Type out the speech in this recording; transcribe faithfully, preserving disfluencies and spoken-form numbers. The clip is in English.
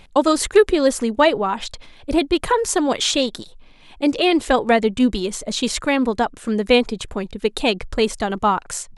Although scrupulously whitewashed, it had become somewhat shaky, and Anne felt rather dubious as she scrambled up from the vantage point of a keg placed on a box.